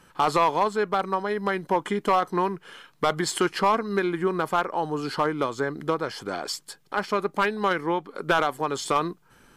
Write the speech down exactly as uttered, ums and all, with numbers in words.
از آغاز برنامه مایند پاکی تا اکنون به بیست و چهار میلیون نفر آموزش‌های لازم داده شده است. هشتاد و پنج مایل روب در افغانستان،